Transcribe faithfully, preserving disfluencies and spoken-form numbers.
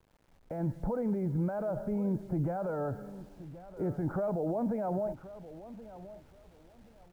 And putting these meta themes together, it's incredible. One thing I want